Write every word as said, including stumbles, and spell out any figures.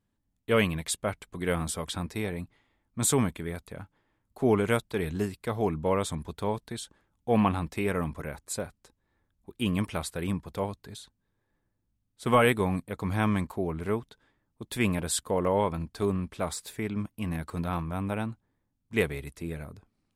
Jag är ingen expert på grönsakshantering, men så mycket vet jag. Kålrötter är lika hållbara som potatis om man hanterar dem på rätt sätt. Och ingen plastar in potatis. Så varje gång jag kom hem med en kålrot och tvingades skala av en tunn plastfilm innan jag kunde använda den, blev jag irriterad.